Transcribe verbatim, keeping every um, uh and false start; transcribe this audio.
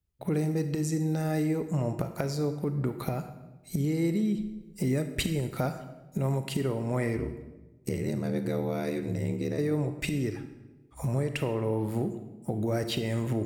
kulembedde zinnaayo mu mpaka z'okudduka y'eri eya pinka n'omukira omweru, era emabega waayo nnengerayo omupiira omwetooloovu ogwa kyenvu.